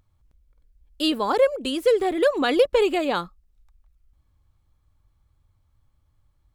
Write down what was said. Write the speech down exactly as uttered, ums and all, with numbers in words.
ఈ వారం డీజిల్ ధరలు మళ్ళీ పెరిగాయా?